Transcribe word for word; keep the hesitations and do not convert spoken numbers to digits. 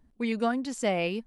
Were you going to say,